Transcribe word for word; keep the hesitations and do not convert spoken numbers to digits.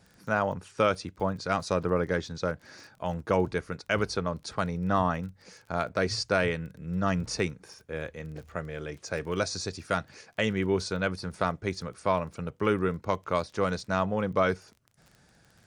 now on thirty points outside the relegation zone on goal difference. Everton on twenty-nine. Uh, they stay in nineteenth uh, in the Premier League table. Leicester City fan Amy Wilson, Everton fan Peter McFarlane from the Blue Room podcast join us now. Morning both.